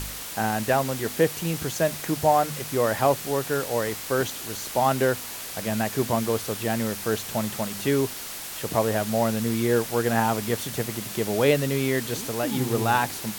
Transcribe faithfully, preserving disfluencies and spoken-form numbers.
Uh, download your fifteen percent coupon if you're a health worker or a first responder. Again, that coupon goes till January first, twenty twenty-two. She'll probably have more in the new year. We're going to have a gift certificate to give away in the new year just to let you relax from